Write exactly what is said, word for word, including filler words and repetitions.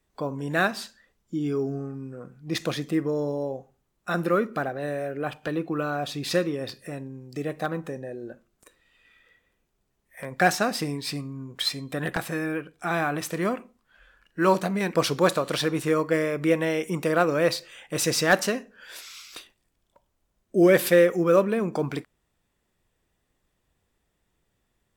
con mi N A S y un dispositivo Android para ver las películas y series en, directamente en el en casa sin, sin, sin tener que hacer al exterior. Luego también, por supuesto, otro servicio que viene integrado es S S H, U F W, un complicado